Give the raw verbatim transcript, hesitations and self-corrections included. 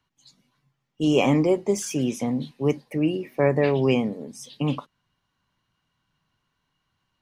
He ended the season with three further wins, including